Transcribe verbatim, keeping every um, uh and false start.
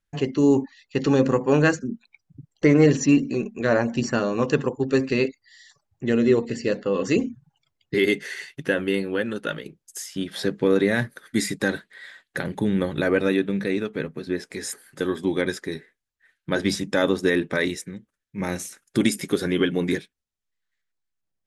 que tú, que tú me propongas, ten el sí garantizado. No te preocupes que yo le digo que sí a todo, ¿sí? Sí, y también, bueno, también sí se podría visitar Cancún, ¿no? La verdad yo nunca he ido, pero pues ves que es de los lugares que más visitados del país, ¿no? Más turísticos a nivel mundial.